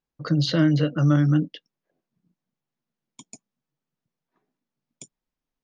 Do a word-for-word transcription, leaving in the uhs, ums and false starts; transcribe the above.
concerns at the moment.